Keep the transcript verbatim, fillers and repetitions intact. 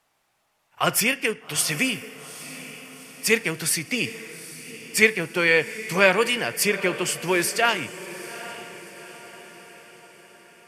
Ale cirkev to ste vy. Cirkev to si ty. Cirkev to je tvoja rodina. Cirkev to sú tvoje vzťahy.